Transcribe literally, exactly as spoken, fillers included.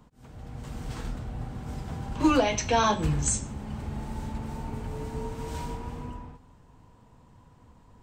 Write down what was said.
Poulet Gardens.